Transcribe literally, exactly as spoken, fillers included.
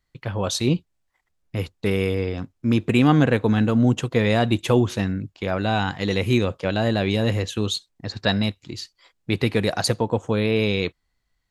o así. Este, mi prima me recomendó mucho que vea The Chosen, que habla, El Elegido, que habla de la vida de Jesús. Eso está en Netflix. Viste que ahori- hace poco fue